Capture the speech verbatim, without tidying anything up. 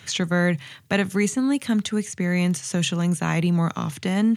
extrovert, but have recently come to experience social anxiety more often.